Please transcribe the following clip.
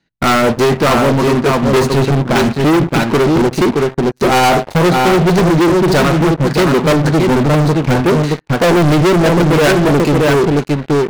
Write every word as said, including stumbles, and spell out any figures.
যেহেতু করে ফেলেছি আর খরচ করে যদি নিজের জানার থাকে লোকাল থেকে বন্ধু বান্ধব থাকে তাহলে নিজের মতো করে আসলে কিন্তু